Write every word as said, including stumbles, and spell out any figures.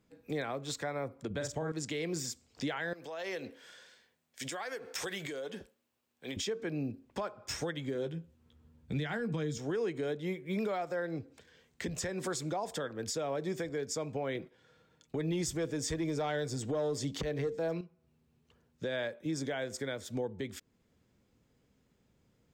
you know, just kind of the best part of his game is the iron play. And if you drive it pretty good and you chip and putt pretty good and the iron play is really good, you, you can go out there and contend for some golf tournaments. So I do think that at some point when Nesmith is hitting his irons as well as he can hit them, that he's a guy that's going to have some more big